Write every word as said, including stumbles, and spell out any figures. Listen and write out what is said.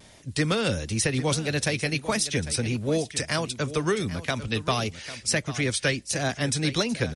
demurred. He said he wasn't going to take any questions, and he walked out of the room, accompanied by Secretary of State uh, Antony Blinken.